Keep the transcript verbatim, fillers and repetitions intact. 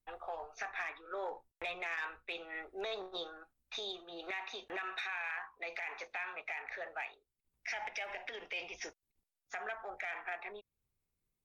ของสภายุโรปในนามเป็นแม่หญิงที่มีหน้าที่นำพาในการจะตั้งในการเคลื่อนไหวข้าพเจ้าก็ตื่นเต้นที่สุดสำหรับองค์การพันธมิตร